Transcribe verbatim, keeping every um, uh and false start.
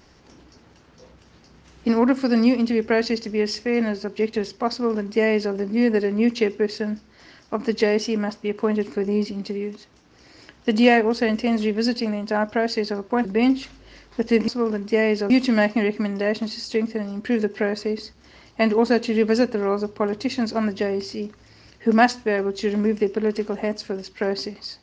In order for the new interview process to be as fair and as objective as possible, the D A is of the view that a new chairperson of the J S E must be appointed for these interviews. The D A also intends revisiting the entire process of appointing the bench, with the the D A is of the view to making recommendations to strengthen and improve the process, and also to revisit the roles of politicians on the J S E, who must be able to remove their political hats for this process.